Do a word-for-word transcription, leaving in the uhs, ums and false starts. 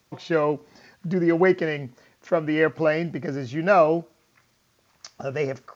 show, do the awakening from the airplane, because as you know, uh, they have